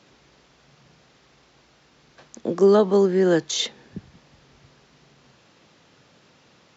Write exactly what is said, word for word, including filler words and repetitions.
global village